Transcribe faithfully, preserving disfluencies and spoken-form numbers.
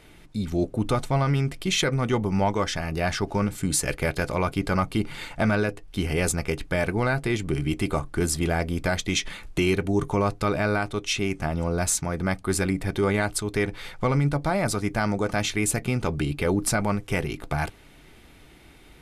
Ivókutat, valamint kisebb-nagyobb magas ágyásokon fűszerkertet alakítanak ki, emellett kihelyeznek egy pergolát és bővítik a közvilágítást is. Térburkolattal ellátott sétányon lesz majd megközelíthető a játszótér, valamint a pályázati támogatás részeként a Béke utcában kerékpár